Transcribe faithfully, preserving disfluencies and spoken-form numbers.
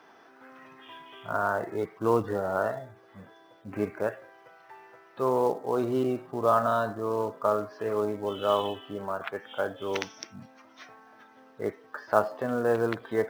अ, एक लॉज है गिरकर, तो वही पुराना जो कल से वही बोल रहा हूँ कि मार्केट का जो एक सस्टेन लेवल क्रिएट